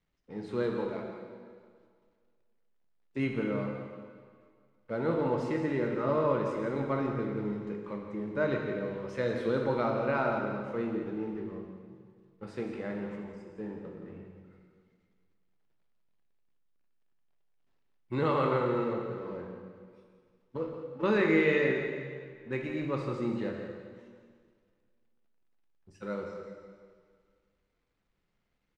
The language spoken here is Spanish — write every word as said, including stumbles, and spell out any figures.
en su época. Sí, pero ganó como siete Libertadores y ganó un par de intercontinentales, pero, o sea, en su época dorada, cuando fue Independiente, con, no sé en qué año fue, en el setenta, por ahí. No, no, no, no, pero bueno. ¿Vos, vos de qué, de qué equipo sos hincha? Zaragoza.